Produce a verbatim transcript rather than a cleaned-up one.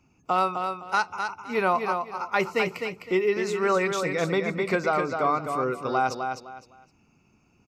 Um, I, I, you know, you know I, I think, I think it, it is really interesting, and maybe because I was gone for the last